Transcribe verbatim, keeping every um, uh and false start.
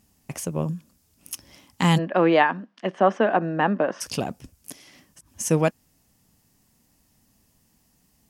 flexible. And oh yeah, it's also a members club. So what